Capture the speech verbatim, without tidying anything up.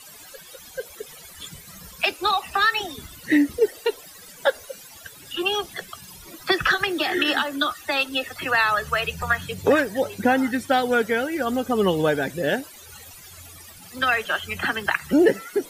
It's not funny. Can you just come and get me? I'm not staying here for two hours waiting for my shift. Wait, what? Can't you just start work early? I'm not coming all the way back there. No, Josh, you're coming back.